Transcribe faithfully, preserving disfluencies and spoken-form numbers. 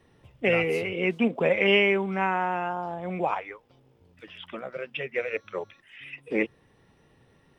E, e dunque è, una, è un guaio, una tragedia vera e propria. E,